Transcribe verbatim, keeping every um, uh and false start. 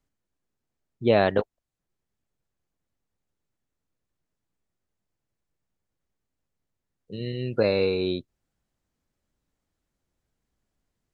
Dạ đúng. Ừm, về